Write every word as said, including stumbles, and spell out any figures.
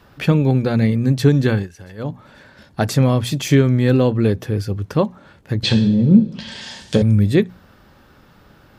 평공단에 있는 전자회사예요. 아침 아홉 시 주현미의 러브레터에서부터 백천님 백뮤직